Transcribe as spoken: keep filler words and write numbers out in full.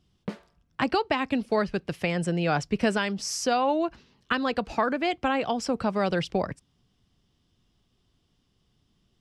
I go back and forth with the fans in the U S because I'm so, I'm like a part of it, but I also cover other sports.